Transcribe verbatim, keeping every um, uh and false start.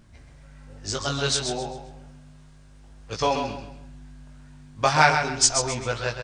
زقلسو بثم بحر دمساوي برخت